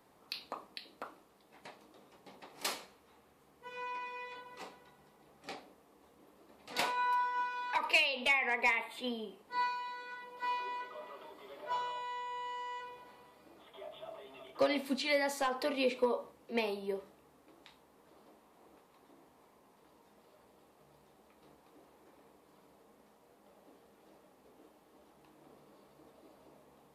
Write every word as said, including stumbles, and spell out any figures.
Ok, dai ragazzi. Con il fucile d'assalto riesco meglio.